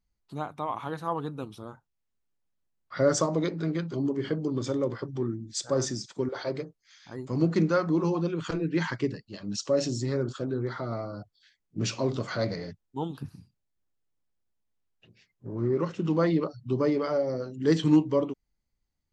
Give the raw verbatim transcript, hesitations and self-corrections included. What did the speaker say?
لا طبعا حاجة صعبة جدا بصراحة. حاجه صعبه جدا جدا. هم بيحبوا المسله وبيحبوا اه. السبايسز في كل حاجه. اي. فممكن ده بيقولوا هو ده اللي بيخلي الريحه كده، يعني السبايسز دي هي اللي بتخلي الريحه مش الطف حاجه يعني. ممكن. ورحت دبي بقى. دبي بقى لقيت هنود برضو